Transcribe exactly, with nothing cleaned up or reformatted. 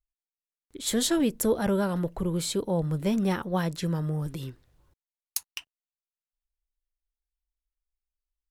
Cũcũ witũ arugaga mũkurugucu o mũthenya wa Jumamothi.